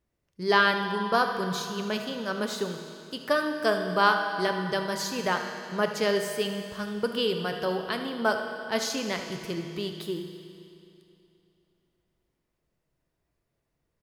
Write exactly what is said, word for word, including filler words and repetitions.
ꯂꯥꯟꯒꯨꯝꯕ ꯄꯨꯟꯁꯤ ꯃꯍꯤꯡ ꯑꯃꯁꯨꯡ ꯏꯀꯪ ꯀꯪꯕ ꯂꯝꯗꯝ ꯑꯁꯤꯗ ꯃꯆꯜꯁꯤꯡ ꯐꯪꯕꯒꯤ ꯃꯇꯧ ꯑꯅꯤꯃꯛ ꯑꯁꯤꯅ ꯏꯊꯤꯜ ꯄꯤꯈꯤ꯫